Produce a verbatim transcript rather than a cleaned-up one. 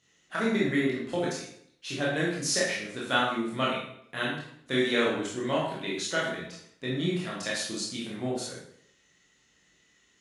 Having been reared in poverty, she had no conception of the value of money, and, though the Earl was remarkably extravagant, the new Countess was even more so.